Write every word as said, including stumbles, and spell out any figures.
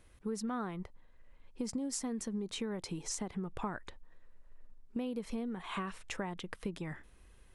To his mind, his new sense of maturity set him apart, made of him a half-tragic figure.